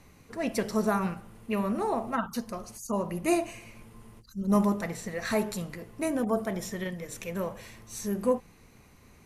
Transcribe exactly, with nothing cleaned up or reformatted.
一応登山用の、まあ、ちょっと装備であの登ったりするハイキングで登ったりするんですけど、すごく